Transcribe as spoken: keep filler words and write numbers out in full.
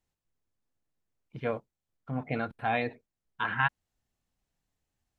Y yo, como que no sabes. Ajá,